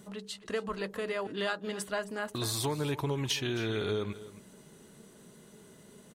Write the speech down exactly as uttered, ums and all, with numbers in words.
fabrici treburile care le administrați dumneavoastră? Zonele economice